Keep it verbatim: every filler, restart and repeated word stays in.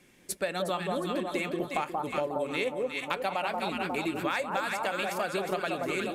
esperando há muito tempo por parte do Paulo Gonet, acabará vindo. Ele vai basicamente fazer o trabalho dele